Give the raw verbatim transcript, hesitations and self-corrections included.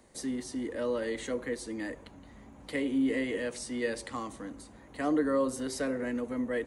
C C L A showcasing at K E A F C S conference. Calendar Girl is this Saturday, November eighth.